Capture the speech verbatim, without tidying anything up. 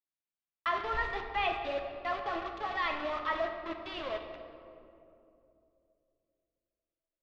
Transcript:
Algunas especies causan mucho daño a los cultivos.